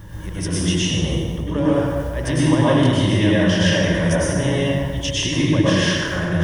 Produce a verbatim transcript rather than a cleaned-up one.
Извлечение тура, один маленький деревянный шарик растения и четыре больших